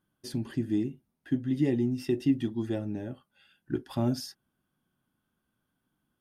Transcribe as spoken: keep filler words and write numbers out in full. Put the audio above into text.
privée, publiée à l'initiative du gouverneur, le prince